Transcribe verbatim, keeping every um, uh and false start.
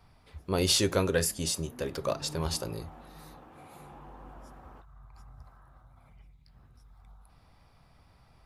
まあいっしゅうかんぐらいスキーしに行ったりとかしてましたね。